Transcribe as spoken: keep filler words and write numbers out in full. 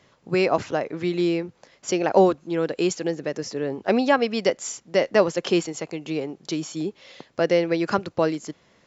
way of like really saying like, oh, you know, the A student is the better student. I mean, yeah, maybe that's that that was the case in secondary and J C, but then when you come to poly, it's a